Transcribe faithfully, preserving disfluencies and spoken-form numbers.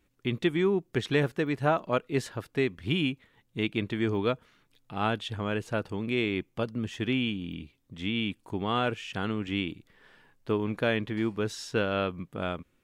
Interview पिछले हफ्ते भी था और इस हफ्ते भी एक इंटरव्यू होगा। आज हमारे साथ होंगे पद्मश्री जी कुमार शानू जी। तो उनका इंटरव्यू बस आ, आ,